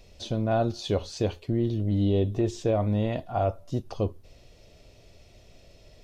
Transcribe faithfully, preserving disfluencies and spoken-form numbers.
national sur circuit lui est décerné à titre